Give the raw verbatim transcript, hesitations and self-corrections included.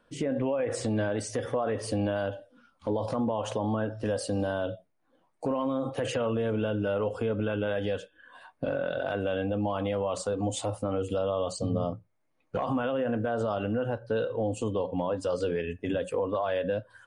Yəni, dua etsinlər, istiğfar etsinlər, Allahdan bağışlanma diləsinlər, Quranı təkrarlaya bilərlər, oxuya bilərlər əgər ə, əllərində maniyə varsa, mushafla özləri arasında. Baxmayaraq, yəni bəzi alimlər hətta onsuz da oxumağa icazə verir. Deyirlər ki, orada ayədə